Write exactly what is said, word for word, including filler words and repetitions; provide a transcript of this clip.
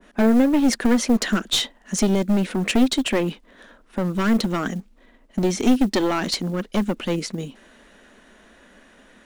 I remember his caressing touch as he led me from tree to tree, from vine to vine, and his eager delight in whatever pleased me.